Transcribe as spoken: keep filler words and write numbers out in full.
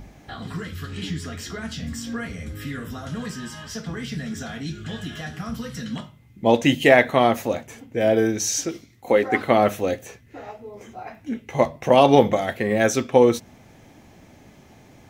Great for issues like scratching, spraying, fear of loud noises, separation anxiety, multi-cat conflict, and mu- multi-cat conflict. That is quite problem, the conflict. Problem barking. Pro- problem barking, as opposed